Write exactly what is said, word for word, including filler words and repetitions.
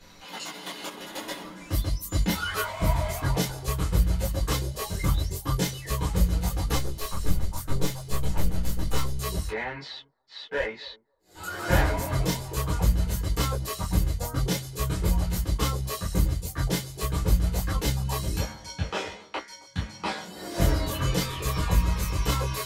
Dance space.